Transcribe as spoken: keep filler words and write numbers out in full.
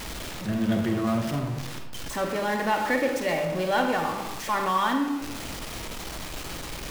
Ended up being a lot of fun. Hope you learned about cricket today. We love y'all. Farm on.